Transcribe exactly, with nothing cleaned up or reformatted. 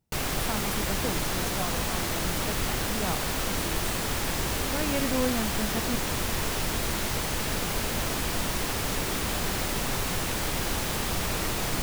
samma situation som jag sa i andra minuter. Ja, precis. Vad är det då egentligen för tips?